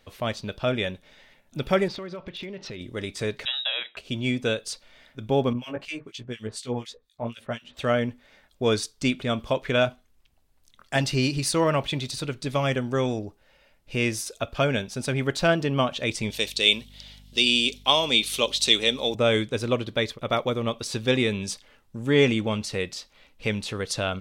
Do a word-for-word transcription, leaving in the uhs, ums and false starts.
fighting Napoleon. Napoleon saw his opportunity, really, to... He knew that the Bourbon monarchy, which had been restored on the French throne, was deeply unpopular. And he, he saw an opportunity to sort of divide and rule his opponents. And so he returned in March eighteen fifteen. The army flocked to him, although there's a lot of debate about whether or not the civilians really wanted him to return.